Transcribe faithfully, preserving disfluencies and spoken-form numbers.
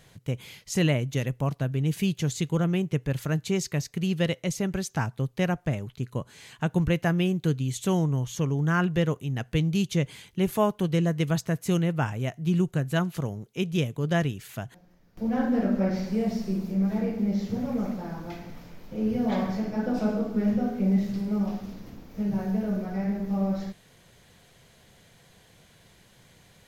Se leggere porta beneficio, sicuramente per Francesca scrivere è sempre stato terapeutico. A completamento di Sono solo un albero, in appendice le foto della devastazione Vaia di Luca Zanfron e Diego D'Arif. Un albero qualsiasi che magari nessuno notava, e io ho cercato proprio quello che nessuno, quell'albero magari un po'